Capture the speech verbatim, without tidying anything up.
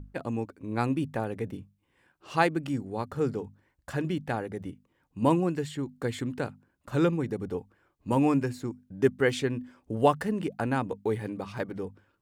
ꯑꯃꯨꯛ ꯉꯥꯡꯕꯤ ꯇꯥꯔꯒꯗꯤ ꯍꯥꯏꯕꯒꯤ ꯋꯥꯈꯜꯗꯣ ꯈꯟꯕꯤ ꯇꯥꯔꯒꯗꯤ ꯃꯉꯣꯟꯗꯁꯨ ꯀꯩꯁꯨꯝꯇ ꯈꯜꯂꯝꯃꯣꯏꯗꯕꯗꯣ ꯃꯉꯣꯟꯗꯁꯨ ꯗꯤꯄ꯭ꯔꯦꯁꯟ ꯋꯥꯈꯟꯒꯤ ꯑꯅꯥꯕ ꯑꯣꯏꯍꯟꯕ ꯍꯥꯏꯕꯗꯣ